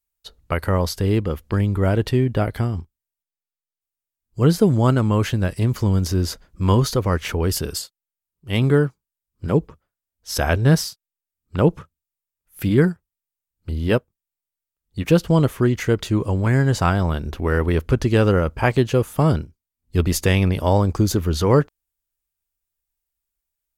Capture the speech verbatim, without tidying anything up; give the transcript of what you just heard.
by Carl Stabe of bring gratitude dot com. What is the one emotion that influences most of our choices? Anger? Nope. Sadness? Nope. Fear? Yep. You just won a free trip to Awareness Island, where we have put together a package of fun. You'll be staying in the all-inclusive resort,